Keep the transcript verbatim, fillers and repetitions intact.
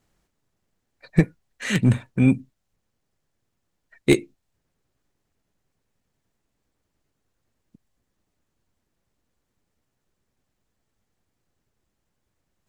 न, न, ए-